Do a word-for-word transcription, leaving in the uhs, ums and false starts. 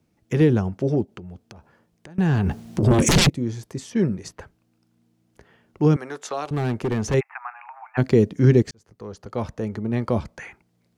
Edellä on puhuttu, mutta tänään puhun erityisesti synnistä. Luemme nyt saarnaajan kirjan seitsemännen luvun jakeet yhdeksästoista kaksikymmentäkaksi.